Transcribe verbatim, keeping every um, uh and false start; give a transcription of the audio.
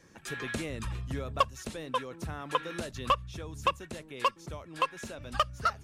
To begin, you're about to spend your time with a legend. Shows since a decade, starting with a seven. Stats